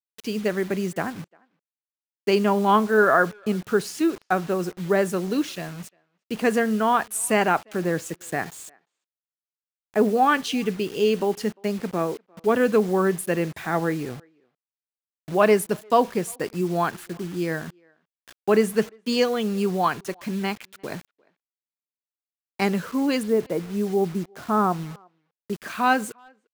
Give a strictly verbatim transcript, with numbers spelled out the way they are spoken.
fifteenth, everybody's done. They no longer are in pursuit of those resolutions because they're not set up for their success. I want you to be able to think about, what are the words that empower you? What is the focus that you want for the year? What is the feeling you want to connect with? And who is it that you will become because